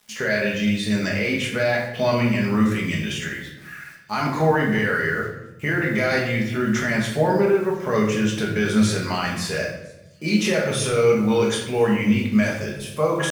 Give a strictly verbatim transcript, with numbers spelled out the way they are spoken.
strategies in the H V A C, plumbing, and roofing industries. I'm Corey Barrier, here to guide you through transformative approaches to business and mindset. Each episode will explore unique methods, folks